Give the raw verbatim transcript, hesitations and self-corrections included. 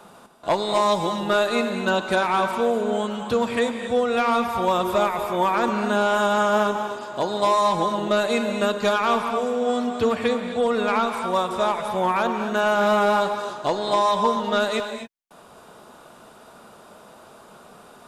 اللهم إنك عفو تحب العفو فاعف عنا اللهم إنك عفو تحب العفو فاعف عنا اللهم إن